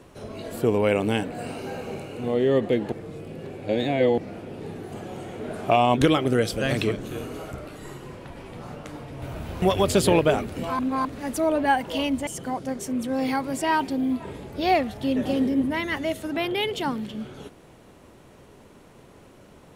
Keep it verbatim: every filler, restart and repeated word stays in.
Feel the weight on that. Well, you're a big boy. I think I... Um, good luck with the rest of it. Thank you. What, what's this all about? Um, it's all about Cairns. Scott Dixon's really helped us out, and yeah, getting Cairns' name out there for the Bandana Challenge.